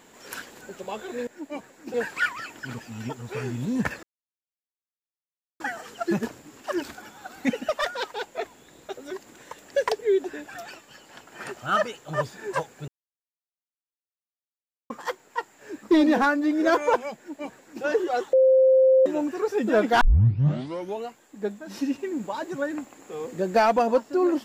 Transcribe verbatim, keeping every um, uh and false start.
Kebakar nih. Udah ngiri terus ini. Tapi kok ini anjing ini apa? Ngomong terus aja kan. Gak sini baju lain. Gegabah betul.